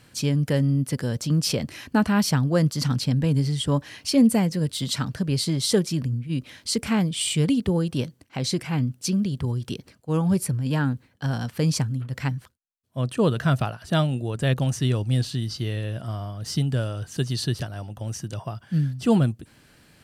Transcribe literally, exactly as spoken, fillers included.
间跟这个金钱。那他想问职场前辈的是说，现在这个职场特别是设计领域是看学历多一点还是看经历多一点？国荣会怎么样呃分享您的看法？哦，就我的看法啦，像我在公司有面试一些呃新的设计师想来我们公司的话，嗯，其实我们